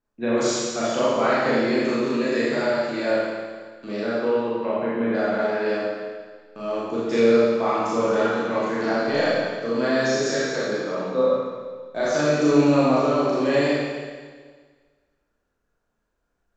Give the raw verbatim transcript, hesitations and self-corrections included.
जब stock bye करेंगे तो तुमने देखा कि यार मेरा तो प्रॉफिट में जा रहा है, या अ, कुछ पाँच सौ हजार का प्रॉफिट आ गया है, तो मैं ऐसे सेट कर देता हूँ। तो ऐसा नहीं तुम, मतलब तुम्हें